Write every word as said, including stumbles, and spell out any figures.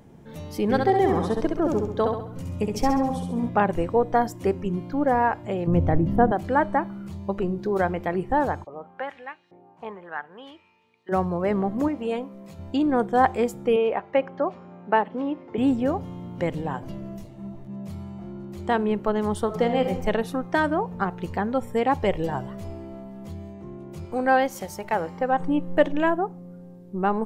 Si no tenemos este producto, echamos un par de gotas de pintura eh, metalizada plata o pintura metalizada color perla en el barniz, lo movemos muy bien y nos da este aspecto barniz brillo perlado. También podemos obtener este resultado aplicando cera perlada. Una vez se ha secado este barniz perlado, vamos